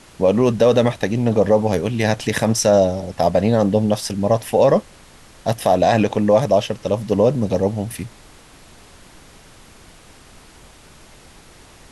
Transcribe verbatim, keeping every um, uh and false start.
بقول له الدواء ده محتاجين نجربه، هيقول لي هات لي خمسة تعبانين عندهم نفس المرض فقراء، ادفع لأهل كل واحد عشرة آلاف دولار نجربهم فيه.